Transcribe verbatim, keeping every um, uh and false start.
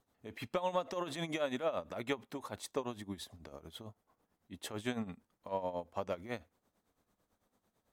예, 빗방울만 떨어지는 게 아니라 낙엽도 같이 떨어지고 있습니다. 그래서 이 젖은 어, 바닥에